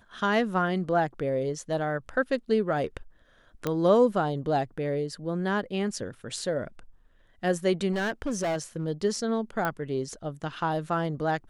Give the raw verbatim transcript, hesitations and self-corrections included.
high vine blackberries that are perfectly ripe. The low vine blackberries will not answer for syrup, as they do not possess the medicinal properties of the high vine blackberries.